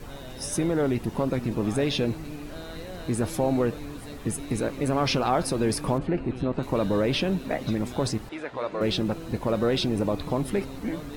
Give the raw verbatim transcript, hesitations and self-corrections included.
similarly to contact improvisation, is a form where is, is, a, is a martial art, so there is conflict. It's not a collaboration. Right. I mean, of course it is a collaboration, but the collaboration is about conflict. Mm-hmm.